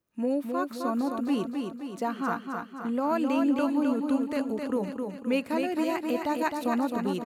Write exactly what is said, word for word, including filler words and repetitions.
ᱢᱳᱣᱯᱷᱟᱜ ᱥᱚᱱᱚᱛ ᱵᱤᱨ, ᱡᱟᱦᱟᱸ ᱞᱚ ᱞᱤᱝᱫᱳᱦᱚ ᱧᱩᱛᱩᱢ ᱛᱮ ᱩᱯᱨᱩᱢ, ᱢᱮᱜᱷᱟᱞᱚᱭ ᱨᱮᱭᱟᱜ ᱮᱴᱟᱜᱟᱜ ᱥᱚᱱᱚᱛ ᱵᱤᱨ ᱾